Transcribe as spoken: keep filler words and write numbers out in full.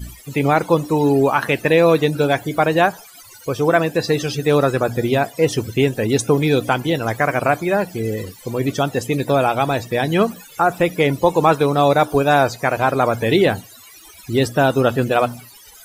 continuar con tu ajetreo yendo de aquí para allá, pues seguramente seis o siete horas de batería es suficiente. Y esto unido también a la carga rápida, que como he dicho antes tiene toda la gama este año, hace que en poco más de una hora puedas cargar la batería. Y esta duración de la batería